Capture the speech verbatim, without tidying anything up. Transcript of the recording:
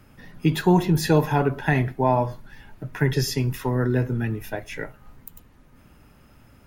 He taught himself how to paint while apprenticing for a leather manufacturer.